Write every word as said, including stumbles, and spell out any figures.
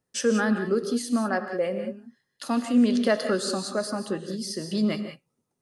chemin du lotissement La Plaine, trente-huit mille quatre cent soixante-dix Vinay.